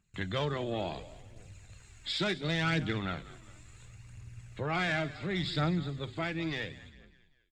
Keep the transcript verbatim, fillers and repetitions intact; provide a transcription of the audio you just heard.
to go to war? Certainly I do not. For I have three sons of the fighting age.